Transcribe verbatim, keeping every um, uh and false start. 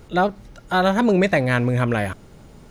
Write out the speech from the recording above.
แล้วอ่ะแล้วถ้ามึงไม่แต่งงานมึงทำอะไรอ่ะ